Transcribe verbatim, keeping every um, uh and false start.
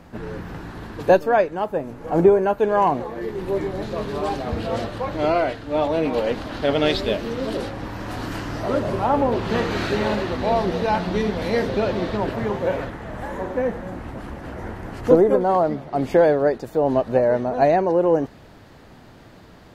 That's right, nothing. I'm doing nothing wrong. All right, well, anyway, have a nice day. Listen, I'm going to take you down to the barber shop and give him a haircut and he's going to feel better. Okay? So even though I'm, I'm sure I have a right to film up there, I'm, I am a little... In